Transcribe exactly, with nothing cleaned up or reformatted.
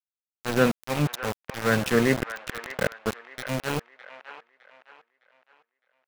as an eventually